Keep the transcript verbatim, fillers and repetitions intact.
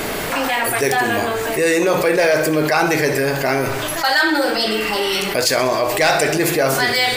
देख तुम ये इन पहले तुम्हें कान दिखाए थे कहाँ? कलम नूर में दिखाई है। अच्छा अब क्या तकलीफ क्या? मुझे